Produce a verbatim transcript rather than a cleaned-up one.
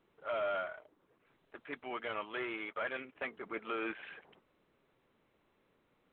uh, the people were going to leave. I didn't think that we'd lose